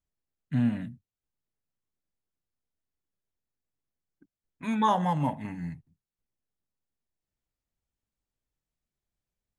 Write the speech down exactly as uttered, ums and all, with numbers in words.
うん。まあまあまあ、うん。